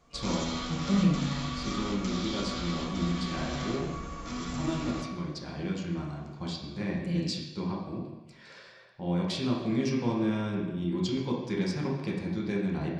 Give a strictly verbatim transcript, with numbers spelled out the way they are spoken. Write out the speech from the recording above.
그쵸. 어떤 게 있나요? 지금 우리가 지금 어디 있는지 알고 현황 같은 거 이제 알려줄 만한 것인데 네. 예측도 하고 어, 역시나 공유주거는 이 요즘 것들에 새롭게 대두되는 아이피